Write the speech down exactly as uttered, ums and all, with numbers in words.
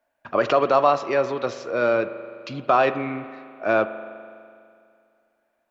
Aber ich glaube, da war es eher so, dass äh, die beiden äh,